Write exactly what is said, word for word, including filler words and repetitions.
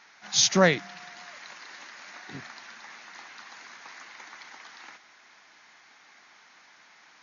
straight.